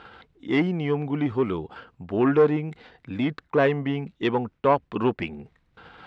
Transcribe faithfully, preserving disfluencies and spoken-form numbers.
এই নিয়মগুলি হল বোল্ডারিং, লিড ক্লাইম্বিং এবং টপ রোপিং।